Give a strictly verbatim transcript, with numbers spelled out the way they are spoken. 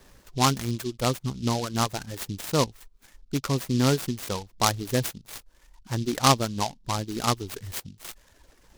one angel does not know another as himself, because he knows himself by his essence, and the other not by the other's essence.